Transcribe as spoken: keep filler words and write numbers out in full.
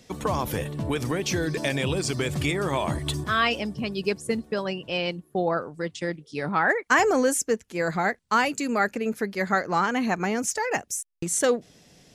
Profit with Richard and Elizabeth Gearhart. I am Kenya Gibson, filling in for Richard Gearhart. I'm Elizabeth Gearhart. I do marketing for Gearhart Law, and I have my own startups. So